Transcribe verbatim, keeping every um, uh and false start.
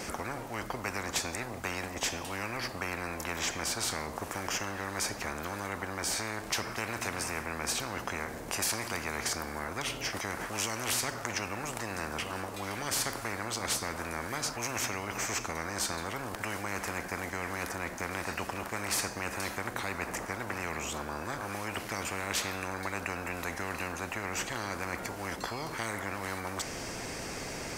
Konu uyku beden için değil, beyin için uyunur. Beynin gelişmesi, sağlıklı fonksiyon görmesi, kendini onarabilmesi, çöplerini temizleyebilmesi için uykuya kesinlikle gereksinim vardır. Çünkü uzanırsak vücudumuz dinlenir ama uyumazsak beynimiz asla dinlenmez. Uzun süre uykusuz kalan insanların duyma yeteneklerini, görme yeteneklerini, dokuduklarını hissetme yeteneklerini kaybettiklerini biliyoruz zamanla. Ama uyuduktan sonra her şeyin normale döndüğünde gördüğümüzde diyoruz ki ha, demek ki uyku her gün uyumamız